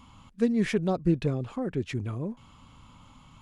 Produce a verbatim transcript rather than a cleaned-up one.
Then you should not be downhearted, you know.